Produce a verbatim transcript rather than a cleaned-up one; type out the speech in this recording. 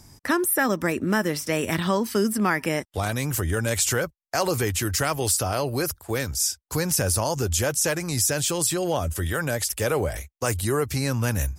Come celebrate Mother's Day at Whole Foods Market. Planning for your next trip? Elevate your travel style with Quince. Quince has all the jet-setting essentials you'll want for your next getaway, like European linen,